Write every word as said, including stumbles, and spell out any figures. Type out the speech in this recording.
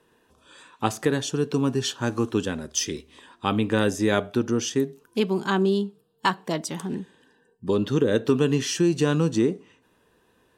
আজকের আসরে তোমাদের স্বাগত জানাচ্ছি। আমি গাজী আব্দুর রশিদ এবং আমি আক্তার জাহান। বন্ধুরা, তোমরা নিশ্চয়ই জানো যে